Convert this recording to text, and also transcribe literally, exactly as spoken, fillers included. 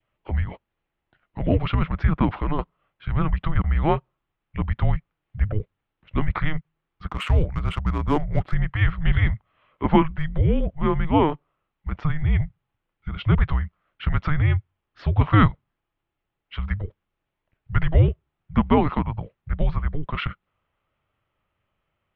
אמירה. ואור בשמש מציע את ההבחנה שבין הביטוי אמירה לביטוי דיבור. שני מקרים זה קשור לזה שבן אדם מוציא מפיו מילים, אבל דיבור ואמירה מציינים, זה לשני ביטויים שמציינים סוג אחר של דיבור. בדיבור, דבר אחד הדור. דיבור זה דיבור קשה.